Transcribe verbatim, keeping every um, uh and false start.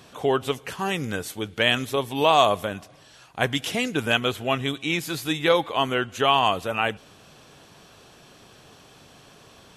cords of kindness with bands of love, and I became to them as one who eases the yoke on their jaws, and I